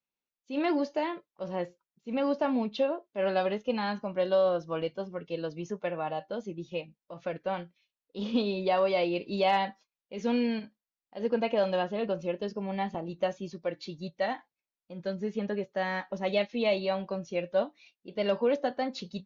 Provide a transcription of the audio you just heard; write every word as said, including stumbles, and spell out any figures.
Sí me gusta, o sea, es- sí me gusta mucho, pero la verdad es que nada más compré los boletos porque los vi súper baratos y dije, ofertón, y ya voy a ir. Y ya es un, haz de cuenta que donde va a ser el concierto es como una salita así súper chiquita, entonces siento que está, o sea, ya fui ahí a un concierto y te lo juro, está tan chiquito